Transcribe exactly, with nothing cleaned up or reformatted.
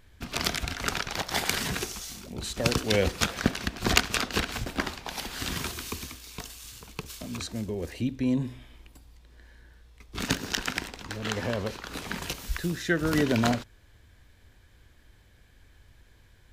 We'll start with, I'm just going to go with heaping. Better to have it too sugary than not.